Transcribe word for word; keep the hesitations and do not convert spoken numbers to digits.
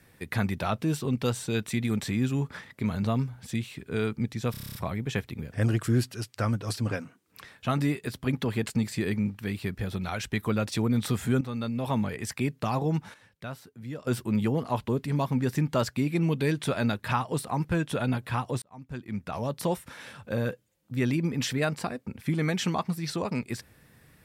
Kandidat ist und dass C D U und C S U gemeinsam sich mit dieser Frage beschäftigen werden. Henrik Wüst ist damit aus dem Rennen. Schauen Sie, es bringt doch jetzt nichts, hier irgendwelche Personalspekulationen zu führen, sondern noch einmal, es geht darum, dass wir als Union auch deutlich machen, wir sind das Gegenmodell zu einer Chaosampel, zu einer Chaosampel im Dauerzoff. Wir leben in schweren Zeiten. Viele Menschen machen sich Sorgen. Es